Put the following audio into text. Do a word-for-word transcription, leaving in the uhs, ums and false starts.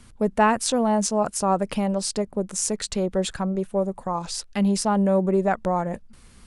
With that Sir Launcelot saw the candlestick with the six tapers come before the cross, and he saw nobody that brought it.